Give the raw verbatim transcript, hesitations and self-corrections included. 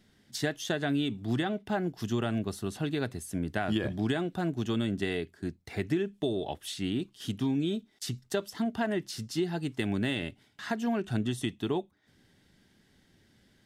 지하 주차장이 무량판 구조라는 것으로 설계가 됐습니다. 예. 그 무량판 구조는 이제 그 대들보 없이 기둥이 직접 상판을 지지하기 때문에 하중을 견딜 수 있도록